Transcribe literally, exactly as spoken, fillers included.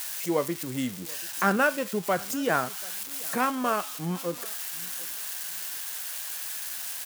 kiwa vitu hivi. Anavyotupatia kama